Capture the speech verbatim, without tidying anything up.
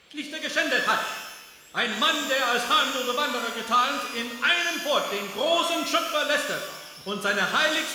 Pflichter geschändet hat. Ein Mann, der als harmloser Wanderer getarnt in einem Fort den großen Schöpfer lästert und seine heiligsten